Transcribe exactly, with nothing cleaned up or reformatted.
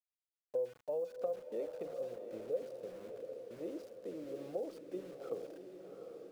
Of our subject is on election. This is the most difficult.